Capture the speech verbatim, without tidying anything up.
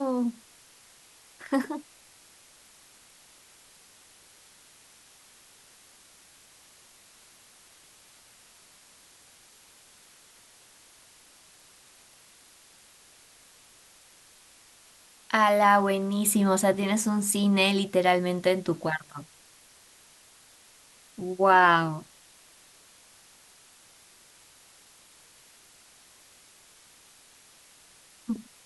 Oh, ala, buenísimo. O sea, tienes un cine literalmente en tu cuarto. Wow.